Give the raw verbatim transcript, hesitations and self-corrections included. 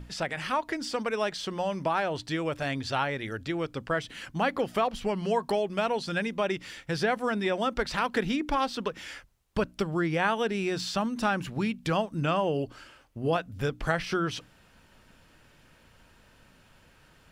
Second, how can somebody like Simone Biles deal with anxiety or deal with depression? Michael Phelps won more gold medals than anybody has ever in the Olympics. How could he possibly? But the reality is sometimes we don't know what the pressures